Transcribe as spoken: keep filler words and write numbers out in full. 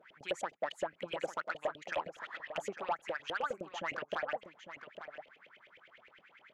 desať percent vodičov a situácia v železničnej doprave